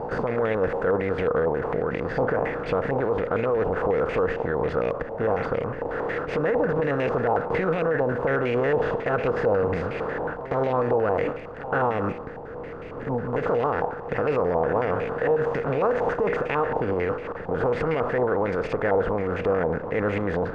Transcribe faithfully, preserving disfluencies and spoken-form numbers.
somewhere in the thirties or early forties. Okay. So I think it was, I know it was before the first year was up. Yeah. So, so Nathan's been in this about two hundred thirty-ish episodes along the way. Um, it's a lot. That is a lot, wow. And what sticks out to you? So some of my favorite ones that stick out is when we've done interviews and